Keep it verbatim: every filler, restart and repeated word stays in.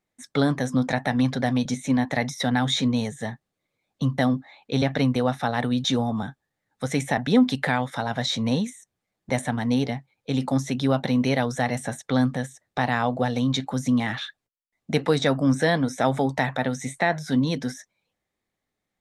plantas no tratamento da medicina tradicional chinesa. Então, ele aprendeu a falar o idioma. Vocês sabiam que Carl falava chinês? Dessa maneira, ele conseguiu aprender a usar essas plantas para algo além de cozinhar. Depois de alguns anos, ao voltar para os Estados Unidos,